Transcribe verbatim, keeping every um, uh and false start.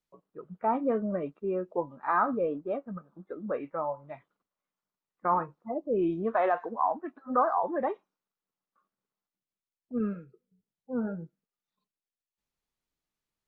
vật dụng cá nhân này kia, quần áo, giày dép thì mình cũng chuẩn bị rồi nè. Rồi, thế thì như vậy là cũng ổn, thì tương đối ổn rồi đấy. Ừ, ừ,